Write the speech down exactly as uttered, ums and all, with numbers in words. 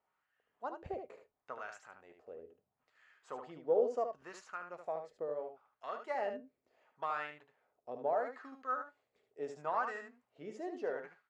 one pick the last time they played. So he rolls up this time to Foxborough again. Mind, Amari Cooper is not in. He's injured,